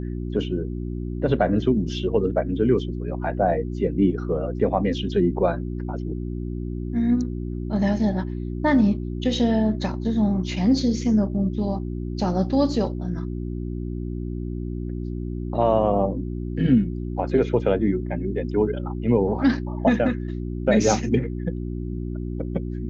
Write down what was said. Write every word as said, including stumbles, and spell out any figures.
就是但是百分之五十或者是百分之六十左右还在简历和电话面试这一关卡住。嗯，我了解了。那你就是找这种全职性的工作，找了多久了呢？呃，哇，这个说起来就有感觉有点丢人了，因为我好像在没事。两年